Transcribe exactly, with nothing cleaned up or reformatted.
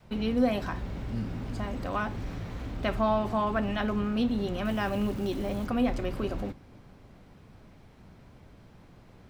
เรื่อยๆค่ะใช่แต่ว่าแต่พอพอมันอารมณ์ไม่ดีอย่างเงี้ยเวลามันหงุดหงิดอะไรเงี้ยก็ไม่อยากจะไปคุยกับผม